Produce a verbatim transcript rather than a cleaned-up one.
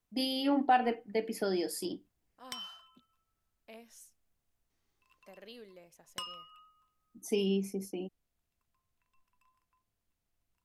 Vi un par de, de episodios, sí. Ah, es terrible esa serie. Sí, sí, sí.